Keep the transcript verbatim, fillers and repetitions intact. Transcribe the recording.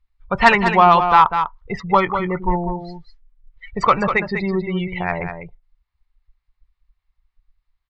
or telling the world that it's woke liberals, it's got nothing to do with the U K.